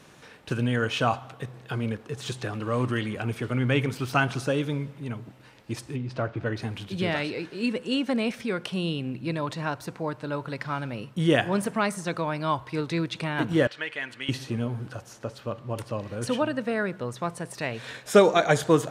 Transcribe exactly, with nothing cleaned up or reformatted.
to the nearest shop, it, I mean, it, it's just down the road really. And if you're going to be making a substantial saving, you know, you, you start to be very tempted to yeah, do that. Yeah, even, even if you're keen, you know, to help support the local economy, yeah. once the prices are going up, you'll do what you can. Yeah, to make ends meet, you know, that's that's what, what it's all about. So what are the variables? What's at stake? So I, I suppose